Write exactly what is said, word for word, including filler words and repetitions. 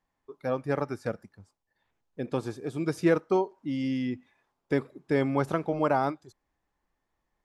quedaron tierras desérticas. Entonces, es un desierto y te, te muestran cómo era antes.